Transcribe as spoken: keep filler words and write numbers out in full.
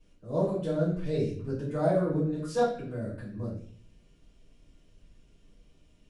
Uncle John paid, but the driver wouldn't accept American money.